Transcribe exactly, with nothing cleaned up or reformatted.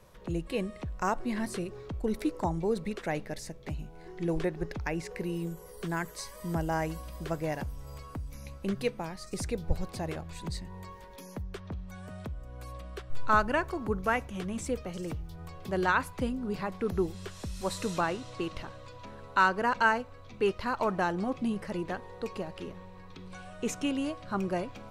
लेकिन आप यहाँ से कुल्फ़ी कॉम्बोज भी ट्राई कर सकते हैं, लोडेड विद आइसक्रीम, नट्स, मलाई वगैरह। इनके पास इसके बहुत सारे ऑप्शंस हैं। आगरा को गुड बाय कहने से पहले the last thing we had to do was to bye पेठा। आगरा आए, पेठा और दालमोट नहीं खरीदा तो क्या किया। इसके लिए हम गए